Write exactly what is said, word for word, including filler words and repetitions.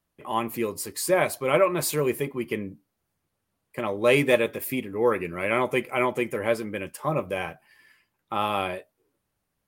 on-field success, but I don't necessarily think we can kind of lay that at the feet of Oregon, right? I don't think I don't think there hasn't been a ton of that. Uh,